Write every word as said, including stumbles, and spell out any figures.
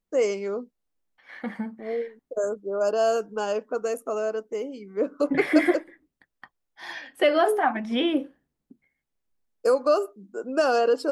Tenho. Muitas. Eu era, na época da escola, eu era terrível. Você gostava de ir? Eu gosto. Não, era tipo